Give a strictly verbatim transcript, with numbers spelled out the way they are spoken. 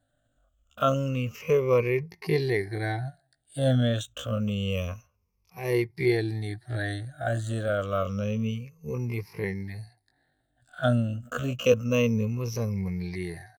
आंनि फेभारिट गेलेग्रा M S धनीया आइ P L निफ्राय आजिरा लानायनि उननिफ्रायनो आं क्रिकेट नायनो मोजां मोनलिया।